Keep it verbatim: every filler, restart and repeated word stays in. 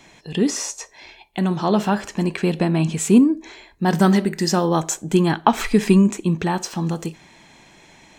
rust. En om half acht ben ik weer bij mijn gezin. Maar dan heb ik dus al wat dingen afgevinkt in plaats van dat ik